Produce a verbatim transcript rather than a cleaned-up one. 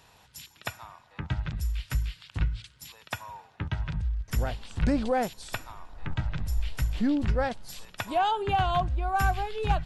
Rats. Big rats. Huge rats. Yo, yo, you're already a